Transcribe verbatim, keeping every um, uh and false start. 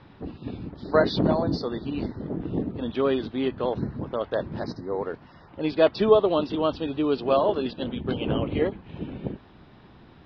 fresh smelling so that he can enjoy his vehicle without that pesky odor. And he's got two other ones he wants me to do as well that he's going to be bringing out here.